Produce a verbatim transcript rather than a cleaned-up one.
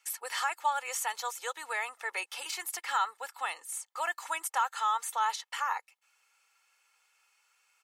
With high-quality essentials you'll be wearing for vacations to come with Quince. Go to quince dot com slash pack